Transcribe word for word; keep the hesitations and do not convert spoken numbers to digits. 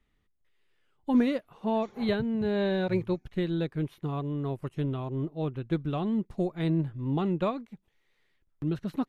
Og vi har igjen eh, ringt opp til kunstneren og forkynneren Odd Dubland på en mandag. Vi skal snakke